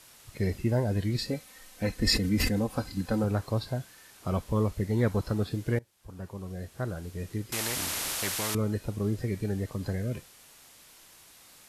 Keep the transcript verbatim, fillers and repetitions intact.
que decidan adherirse a este servicio, ¿no? Facilitando las cosas a los pueblos pequeños, apostando siempre por la economía de escala. Ni que decir tiene, hay pueblos en esta provincia que tienen diez contenedores.